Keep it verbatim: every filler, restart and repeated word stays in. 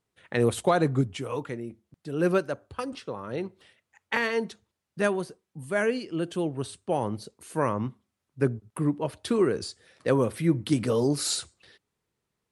And it was quite a good joke, and he delivered the punchline, and there was very little response from the group of tourists. There were a few giggles,